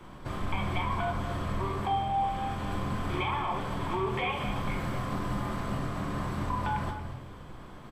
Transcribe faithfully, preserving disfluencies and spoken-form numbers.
And now, Group Now, Group A.